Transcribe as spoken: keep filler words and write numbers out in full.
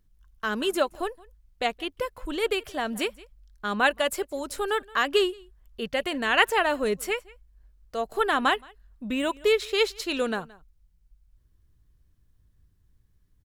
আমি যখন প্যাকেটটা খুলে দেখলাম যে আমার কাছে পৌঁছানোর আগেই এটাতে নাড়াচাড়া হয়েছে, তখন আমার বিরক্তির শেষ ছিল না।